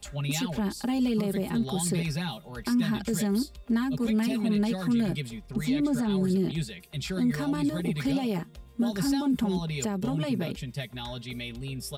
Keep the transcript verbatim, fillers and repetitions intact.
मानसिफ्रा रायलायलायबाय आंखौसो आंहा ओजों ना गुरनाय हमनायखौनो जि मोजां मोनो ओंखामानो उखैलाया मोखां गन्थं जाब्रबलायबाय